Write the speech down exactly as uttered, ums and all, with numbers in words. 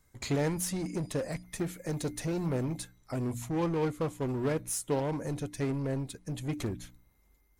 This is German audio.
Clancy Interactive Entertainment, einem Vorläufer von Red Storm Entertainment, entwickelt.